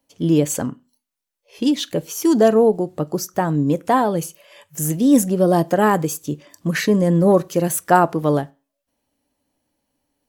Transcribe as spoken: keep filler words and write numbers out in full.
лесом. Фишка всю дорогу по кустам металась, взвизгивала от радости, мышиные норки раскапывала.